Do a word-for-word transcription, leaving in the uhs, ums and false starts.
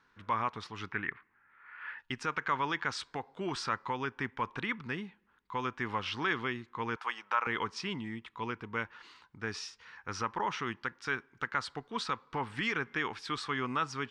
багато служителів. І це така велика спокуса, коли ти потрібний, коли ти важливий, коли твої дари оцінюють, коли тебе десь запрошують. Так це така спокуса повірити в цю свою надзвичайну